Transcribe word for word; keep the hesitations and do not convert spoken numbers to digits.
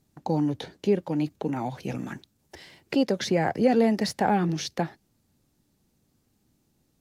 koonnut Kirkon ikkunaohjelman. Kiitoksia jälleen tästä aamusta.